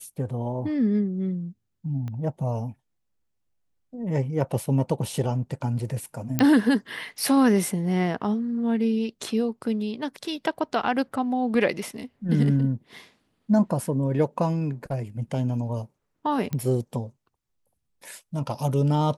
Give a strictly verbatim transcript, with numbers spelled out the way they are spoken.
すけど、うんうんうん。うん、やっぱ、え、やっぱそんなとこ知らんって感じですかね。そうですね。あんまり記憶に、なんか聞いたことあるかもぐらいですね。うん、なんかその旅館街みたいなのがはい。ずっとなんかあるな